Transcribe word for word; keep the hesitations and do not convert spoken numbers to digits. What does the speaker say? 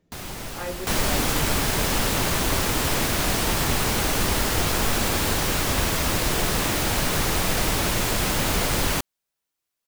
I would like